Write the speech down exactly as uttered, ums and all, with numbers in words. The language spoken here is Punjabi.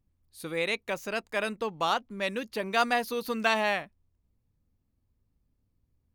ਸਵੇਰੇ ਕਸਰਤ ਕਰਨ ਤੋਂ ਬਾਅਦ ਮੈਨੂੰ ਚੰਗਾ ਮਹਿਸੂਸ ਹੁੰਦਾ ਹੈ।